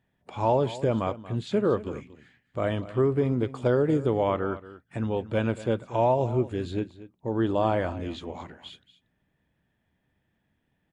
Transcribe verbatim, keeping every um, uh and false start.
polish them up considerably by improving the clarity of the water, and will benefit all who visit or rely on these waters.